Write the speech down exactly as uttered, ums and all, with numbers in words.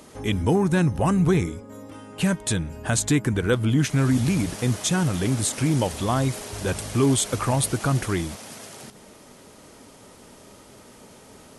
In more than one way, Captain has taken the revolutionary lead in channeling the stream of life that flows across the country.